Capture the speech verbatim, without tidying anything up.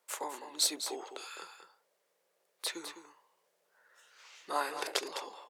from the border to my little home.